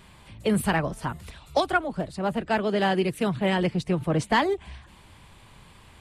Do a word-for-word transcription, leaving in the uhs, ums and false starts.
en Zaragoza. Otra mujer se va a hacer cargo de la Dirección General de Gestión Forestal.